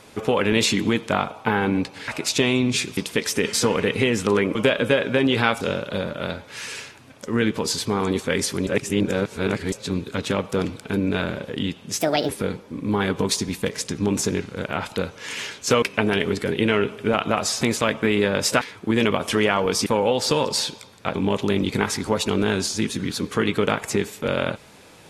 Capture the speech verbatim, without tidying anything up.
Reported an issue with that, and Exchange, it fixed it, sorted it, here's the link. Then you have a, a, a really puts a smile on your face when you take the a job done, and uh, you're still waiting for minor bugs to be fixed months in after. So, and then it was going to, you know, that, that's things like the uh, staff within about three hours for all sorts of modelling. You can ask a question on there. There seems to be some pretty good active uh,